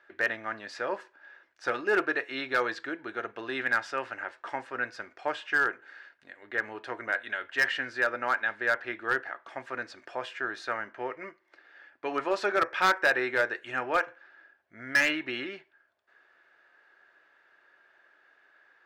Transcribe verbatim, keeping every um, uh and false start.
betting on yourself. So a little bit of ego is good. We've got to believe in ourselves and have confidence and posture. And you know, again, we were talking about, you know, objections the other night in our V I P group, how confidence and posture is so important. But we've also got to park that ego that, you know what, maybe